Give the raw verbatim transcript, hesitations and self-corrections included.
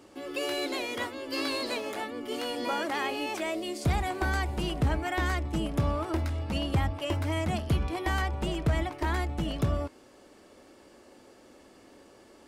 रंगीले रंगीले रंगीले बड़ाई चली शर्माती घबराती वो पिया के घर इठलाती बल खाती वो।